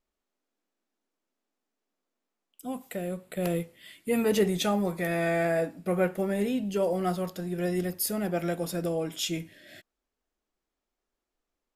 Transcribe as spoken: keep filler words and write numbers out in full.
Ok, ok. Io invece diciamo che proprio al pomeriggio ho una sorta di predilezione per le cose dolci.